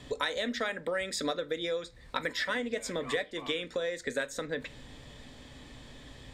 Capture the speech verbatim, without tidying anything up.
I am trying to bring some other videos. I've been trying to get some objective gameplays because that's something